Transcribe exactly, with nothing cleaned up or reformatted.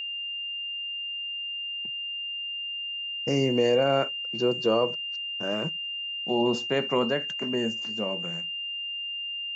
नहीं, मेरा जो जॉब है वो उस पे प्रोजेक्ट बेस्ड जॉब है।